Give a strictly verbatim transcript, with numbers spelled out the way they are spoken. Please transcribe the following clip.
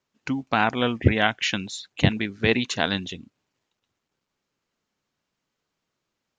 Two parallel reactions can be very challenging.